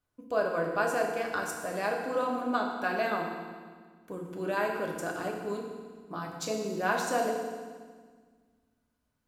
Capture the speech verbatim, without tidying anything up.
परवडपा सारकें आसतल्यार पुरो म्हूण मागतालें हांव, पूण पुराय खर्च आयकून मातशें निराश जालें.